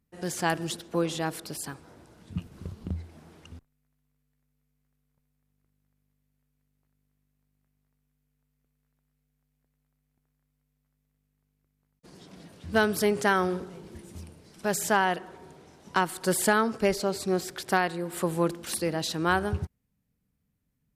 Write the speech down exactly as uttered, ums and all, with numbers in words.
Passarmos depois já à votação. Vamos então passar à votação. Peço ao senhor Secretário o favor de proceder à chamada.